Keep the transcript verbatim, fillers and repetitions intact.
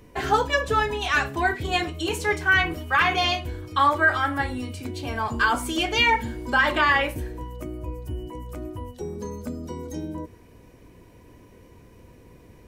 I hope you'll join me at four p m Eastern Time Friday over on my YouTube channel. I'll see you there. Bye guys.